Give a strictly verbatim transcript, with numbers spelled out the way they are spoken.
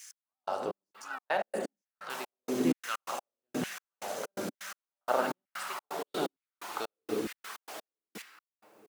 satu arahnya ke